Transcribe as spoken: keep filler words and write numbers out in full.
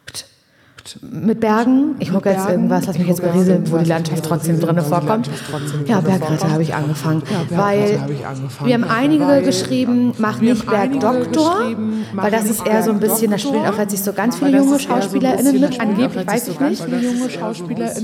mit Bergen. Ich gucke jetzt irgendwas, lass mich jetzt berieseln, wo die Landschaft trotzdem drin vorkommt. Ja, Bergretter habe ich angefangen. Weil wir haben einige geschrieben, mach nicht Bergdoktor, weil das ist eher so ein bisschen, da spielen auch jetzt nicht so ganz viele junge SchauspielerInnen mit, angeblich weiß ich nicht.